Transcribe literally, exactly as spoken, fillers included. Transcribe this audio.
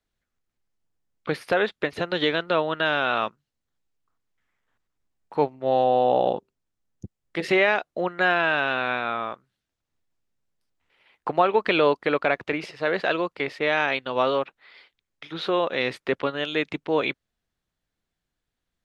Pues sabes, pensando, llegando a una como que sea una como algo que lo que lo caracterice, ¿sabes? Algo que sea innovador. Incluso este ponerle tipo